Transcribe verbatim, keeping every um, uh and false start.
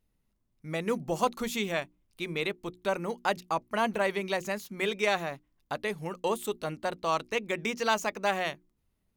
ਮੈਨੂੰ ਬਹੁਤ ਖੁਸ਼ੀ ਹੈ ਕਿ ਮੇਰੇ ਪੁੱਤਰ ਨੂੰ ਅੱਜ ਆਪਣਾ ਡਰਾਈਵਿੰਗ ਲਾਇਸੈਂਸ ਮਿਲ ਗਿਆ ਹੈ ਅਤੇ ਹੁਣ ਉਹ ਸੁਤੰਤਰ ਤੌਰ 'ਤੇ ਗੱਡੀ ਚਲਾ ਸਕਦਾ ਹੈ।